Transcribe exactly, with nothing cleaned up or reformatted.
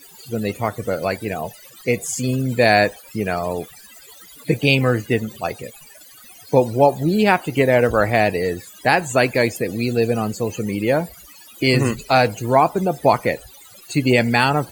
when they talked about, like, you know, it seemed that, you know, the gamers didn't like it. But what we have to get out of our head is that zeitgeist that we live in on social media is mm-hmm. a drop in the bucket to the amount of